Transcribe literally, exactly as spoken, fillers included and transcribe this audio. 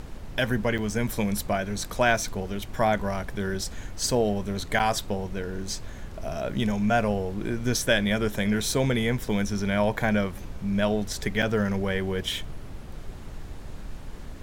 everybody was influenced by. There's classical, there's prog rock, there's soul, there's gospel, there's uh, you know, metal, this, that, and the other thing. There's so many influences, and it all kind of melds together in a way which